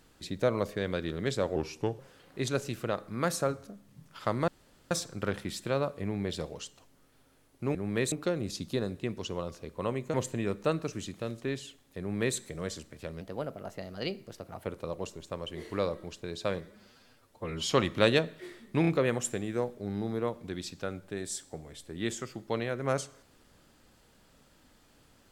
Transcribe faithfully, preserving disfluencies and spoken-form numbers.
Visitaron la ciudad de Madrid en el mes de agosto, es la cifra más alta jamás registrada en un mes de agosto. Nunca, en un mes, nunca, ni siquiera en tiempos de bonanza económica, hemos tenido tantos visitantes en un mes que no es especialmente bueno para la ciudad de Madrid, puesto que la oferta de agosto está más vinculada, como ustedes saben, con el sol y playa. Nunca habíamos tenido un número de visitantes como este. Y eso supone, además,